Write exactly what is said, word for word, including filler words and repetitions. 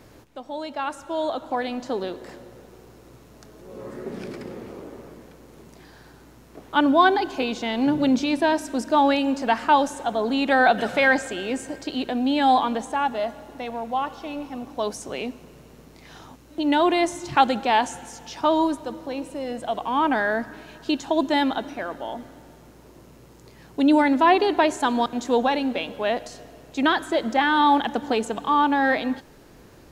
The Holy Gospel according to Luke. On one occasion, when Jesus was going to the house of a leader of the Pharisees to eat a meal on the Sabbath, they were watching him closely. He noticed how the guests chose the places of honor. He told them a parable. When you are invited by someone to a wedding banquet, do not sit down at the place of honor and